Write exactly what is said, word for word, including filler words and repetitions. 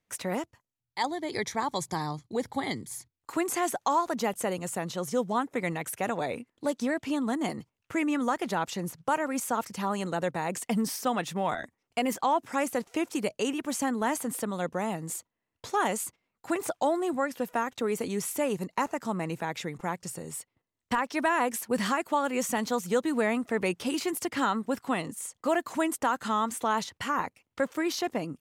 trip? Elevate your travel style with Quince. Quince has all the jet-setting essentials you'll want for your next getaway, like European linen, premium luggage options, buttery soft Italian leather bags, and so much more. And is all priced at fifty to eighty percent less than similar brands. Plus, Quince only works with factories that use safe and ethical manufacturing practices. Pack your bags with high-quality essentials you'll be wearing for vacations to come with Quince. Go to quince.com slash pack for free shipping